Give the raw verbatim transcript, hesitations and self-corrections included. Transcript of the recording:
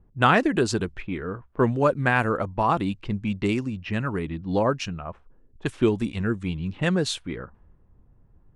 Neither does it appear from what matter a body can be daily generated large enough to fill the intervening hemisphere.